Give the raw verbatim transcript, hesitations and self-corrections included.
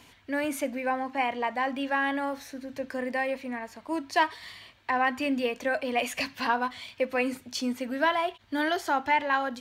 Noi inseguivamo Perla dal divano, su tutto il corridoio fino alla sua cuccia, avanti e indietro, e lei scappava e poi ci inseguiva lei. Non lo so, Perla oggi